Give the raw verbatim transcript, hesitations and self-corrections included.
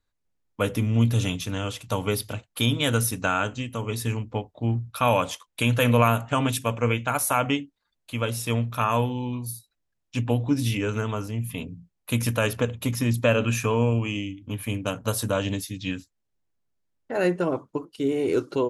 vai ter muita gente, né? Eu acho que talvez para quem é da cidade, talvez seja um pouco caótico. Quem tá indo lá realmente para aproveitar sabe que vai ser um caos de poucos dias, né? Mas enfim. O que que você tá, esper- o que que você espera do show e, enfim, da, da cidade nesses dias? Cara, então, é porque eu tô